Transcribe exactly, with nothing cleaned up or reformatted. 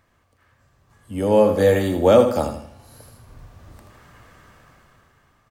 You're very welcome.